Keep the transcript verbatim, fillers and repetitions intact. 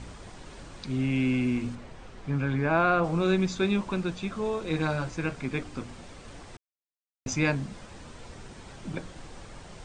Y en realidad uno de mis sueños cuando chico era ser arquitecto. Decían,